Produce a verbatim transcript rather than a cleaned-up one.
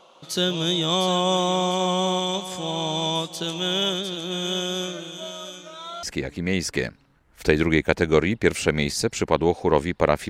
فاطمه یا فاطمه. Jak i miejskie. W tej drugiej kategorii pierwsze miejsce przypadło chórowi parafii